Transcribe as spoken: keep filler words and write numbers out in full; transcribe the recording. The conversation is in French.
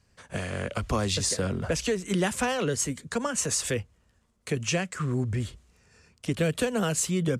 euh, a pas agi parce que, seul. Parce que l'affaire, là, c'est comment ça se fait que Jack Ruby, qui est un tenancier de